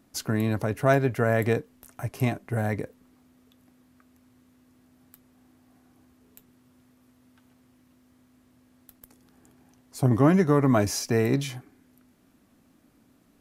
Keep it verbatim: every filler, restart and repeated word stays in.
screen. If I try to drag it, I can't drag it. So I'm going to go to my stage.